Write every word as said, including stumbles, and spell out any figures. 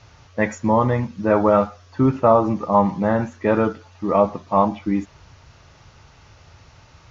Next morning, there were two thousand armed men scattered throughout the palm trees.